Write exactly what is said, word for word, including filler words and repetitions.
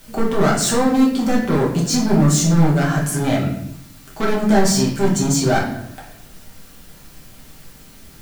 ことは衝撃だと一部の首脳が発言。これに対しプーチン氏は